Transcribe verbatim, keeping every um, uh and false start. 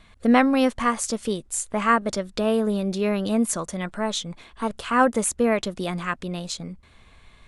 The memory of past defeats, the habit of daily enduring insult and oppression, had cowed the spirit of the unhappy nation.